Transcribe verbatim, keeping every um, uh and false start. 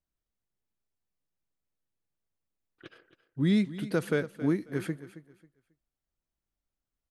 Oui, tout à fait. Oui, effectivement.